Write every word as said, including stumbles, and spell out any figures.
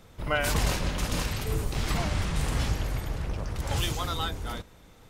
Man. Only one alive, guys.